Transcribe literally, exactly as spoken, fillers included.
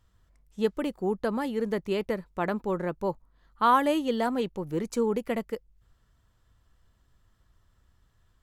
எப்படி கூட்டமா இருந்த தியேட்டர் படம் போடுறப்போ, ஆளே இல்லாம இப்போ வெறிச்சோடி கிடக்கு.